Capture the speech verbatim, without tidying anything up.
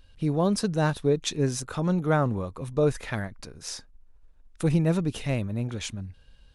He wanted that which is the common groundwork of both characters, for he never became an Englishman.